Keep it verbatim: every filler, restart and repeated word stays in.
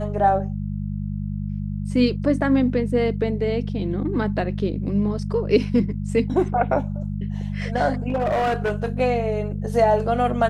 tan grave. Sí, pues también pensé, depende de qué, ¿no? ¿Matar qué? ¿Un mosco? Sí. No, sí, o o de pronto que sea algo normal